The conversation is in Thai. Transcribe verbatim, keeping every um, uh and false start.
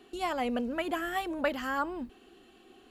เหี้ยอะไรมันไม่ได้มึงไปท